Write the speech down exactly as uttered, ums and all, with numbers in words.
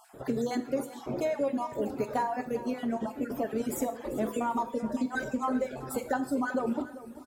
clientes que, bueno, este, cada vez requieren un mejor servicio en forma más continua y donde se están sumando muchos